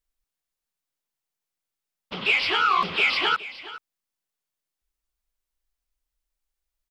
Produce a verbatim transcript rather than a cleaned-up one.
Guess who? Guess who?